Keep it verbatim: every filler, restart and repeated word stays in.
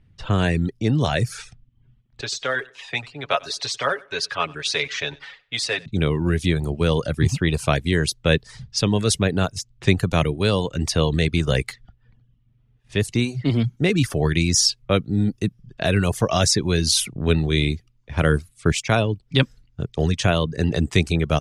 time in life to start thinking about this, to start this conversation. You said, you know, reviewing a will every three to five years, but some of us might not think about a will until maybe like fifty, mm-hmm. maybe forties. Uh, it, I don't know. For us, it was when we had our first child, yep, uh, only child, and, and thinking about